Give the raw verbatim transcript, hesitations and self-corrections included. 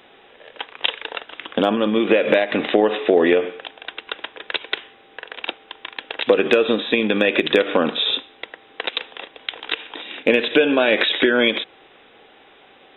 And I'm going to move that back and forth for you. But it doesn't seem to make a difference. And it's been my experience